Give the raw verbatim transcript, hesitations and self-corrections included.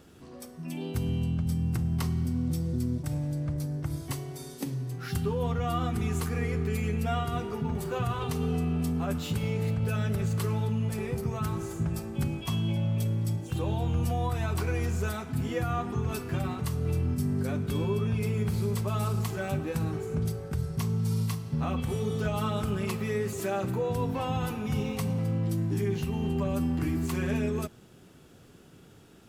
Шторами скрытый наглухо от чьих-то нескромных глаз. Сон мой огрызок яблока, который в зубах завяз, опутанный весь оковами, лежу под прицелом.